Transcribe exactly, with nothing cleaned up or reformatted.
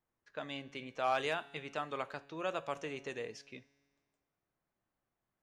in Italia, evitando la cattura da parte dei tedeschi.